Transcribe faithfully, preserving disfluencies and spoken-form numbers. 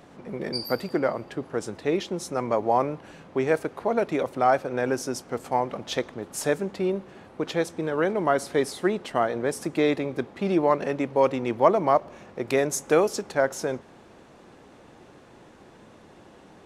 In, in particular on two presentations. Number one, we have a quality of life analysis performed on CheckMate seventeen, which has been a randomized phase three trial investigating the P D one antibody nivolumab against docetaxel